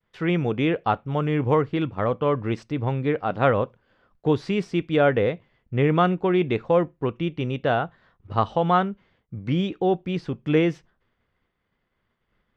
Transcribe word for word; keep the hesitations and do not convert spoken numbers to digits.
শ্ৰী মোদীৰ আত্মনিৰ্ভৰশীল ভাৰতৰ দৃষ্টিভংগীৰ আধাৰত কোচি শ্বিপয়াৰ্ডে নিৰ্মাণ কৰি দেশৰ প্ৰতি তিনিটা ভাসমান বি অ' পি ছুটলেজ